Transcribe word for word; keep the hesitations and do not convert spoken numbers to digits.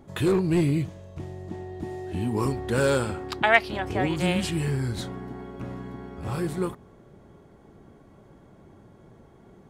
Kill me. He won't dare. I reckon he'll kill you, dude. All these years, I've looked